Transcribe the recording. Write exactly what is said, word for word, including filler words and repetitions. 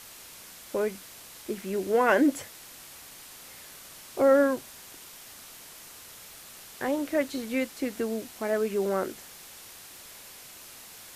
or if you want, or I encourage you to do whatever you want.